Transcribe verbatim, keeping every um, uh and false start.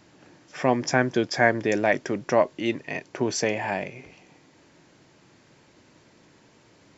from time to time they like to drop in at to say hi